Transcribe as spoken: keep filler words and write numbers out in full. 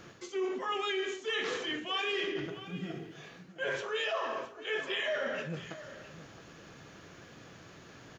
Super Lean sixty, buddy! It's real! It's here!